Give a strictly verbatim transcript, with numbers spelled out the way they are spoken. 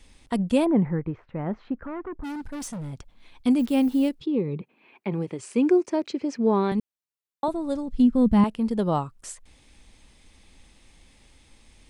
Again in her distress, she called upon Percinet, and again he appeared, and with a single touch of his wand, all the little people back into the box.